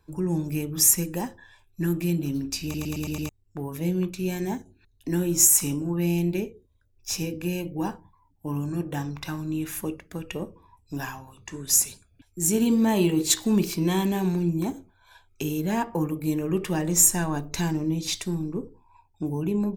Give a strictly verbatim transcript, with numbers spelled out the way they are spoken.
gulunga e Busega n'ogenda e Mityana. Bw'ova e Mityana n'oyisa e Mubende, Kyegeegwa, olwo n'odda mu tawuni y'e Fort Portal ng'awo otuuse. Ziri mayiro kikumi kinaana mu nnya era olugendo lutwala essaawa ttaano n'ekitundu ng'oli mu